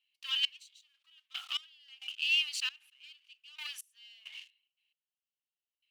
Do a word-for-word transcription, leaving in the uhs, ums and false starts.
متقلقيش عشان كل بقول لك ايه مش عارفه ايه اللي تتجوز.